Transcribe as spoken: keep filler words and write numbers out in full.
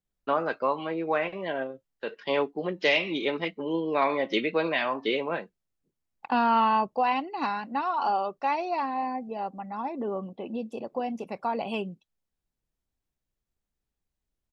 nói là có mấy cái quán ờ, thịt heo cuốn bánh tráng gì em thấy cũng ngon nha, chị biết quán nào không chị em ơi? À, quán hả? Nó ở cái à, giờ mà nói đường tự nhiên chị đã quên, chị phải coi lại hình.